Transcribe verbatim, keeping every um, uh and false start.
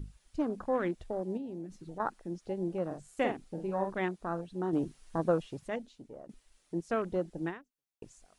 Tim Corey told me Missus Watkins didn't get a cent of the old grandfather's money, although she said she did, and so did the master. So